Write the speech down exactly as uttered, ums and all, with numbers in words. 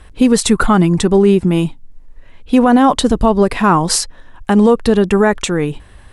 He was too cunning to believe me. He went out to the public house and looked at a directory.